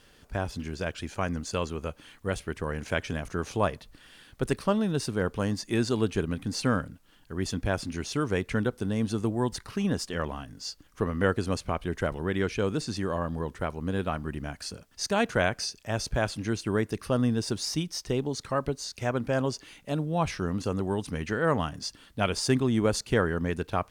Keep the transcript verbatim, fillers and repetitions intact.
passengers actually find themselves with a respiratory infection after a flight. But the cleanliness of airplanes is a legitimate concern. A recent passenger survey turned up the names of the world's cleanest airlines. From America's most popular travel radio show, this is your R M World Travel Minute. I'm Rudy Maxa. Skytrax asked passengers to rate the cleanliness of seats, tables, carpets, cabin panels, and washrooms on the world's major airlines. Not a single U S carrier made the top